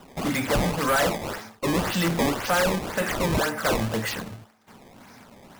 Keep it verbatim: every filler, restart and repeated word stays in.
he began to write initially for science fiction and science fiction.